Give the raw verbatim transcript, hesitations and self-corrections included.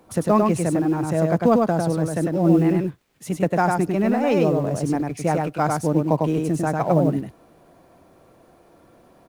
se onkin sellainen asia, joka tuottaa sulle sen onnen. Sitten taas ne, kenellä ei ollut esimerkiksi jälkikasvua, niin koki itsensä aika onnen.